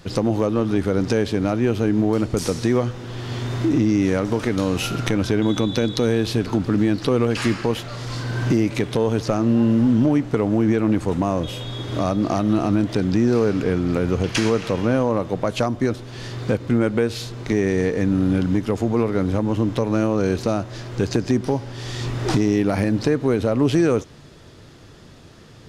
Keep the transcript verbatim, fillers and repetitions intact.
Estamos jugando en diferentes escenarios, hay muy buena expectativa y algo que nos, que nos tiene muy contentos es el cumplimiento de los equipos y que todos están muy pero muy bien uniformados. Han, han, han entendido el, el, el objetivo del torneo, la Copa Champions. Es primera vez que en el microfútbol organizamos un torneo de, esta, de este tipo y la gente pues ha lucido.